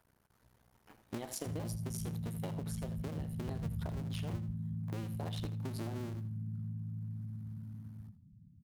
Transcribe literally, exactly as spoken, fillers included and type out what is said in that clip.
Mercedes décide de faire observer la villa de Framijo, où il va chez Guzman.